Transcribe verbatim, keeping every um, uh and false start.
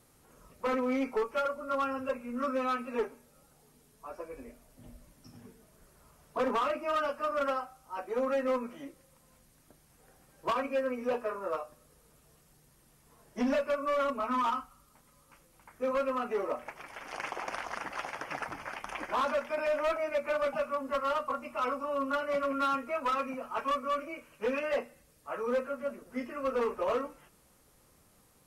మరి ఈ కొట్లాడుకున్న వాళ్ళందరికీ ఇల్లు నేనా అంటే లేదు, ఆ సంగతి లేదు. మరి వాడికి ఏమైనా అక్కర్లేదా? ఆ దేవుడైనకి వాడికి ఏదైనా ఇల్లు అక్కర్లేదా? ఇల్లు అక్కర్లేదా? మనమా లేకపోతే మన దేవుడా? నాకు అక్కర్లేదు, నేను ఎక్కడ పడితే అక్కడ ఉంటానా, ప్రతి అడుగులో ఉన్నా నేను ఉన్నా అంటే వాడి అటువంటి వాడికి లేదే అడుగులు ఎక్కడ ఉంటుంది, బీచ్లు వదులుతారు వాళ్ళు.